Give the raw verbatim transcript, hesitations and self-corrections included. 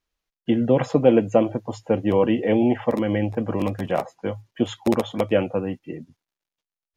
Il dorso delle zampe posteriori è uniformemente bruno-grigiastro, più scuro sulla pianta dei piedi.